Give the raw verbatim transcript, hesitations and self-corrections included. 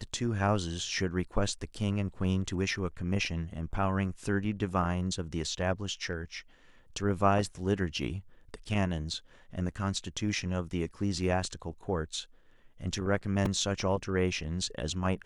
The two houses should request the king and queen to issue a commission empowering thirty divines of the established church to revise the liturgy, the canons, and the constitution of the ecclesiastical courts, and to recommend such alterations as might